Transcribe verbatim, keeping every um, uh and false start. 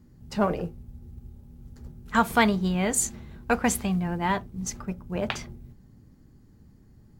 Tony. How funny he is. Of course they know that. His quick wit.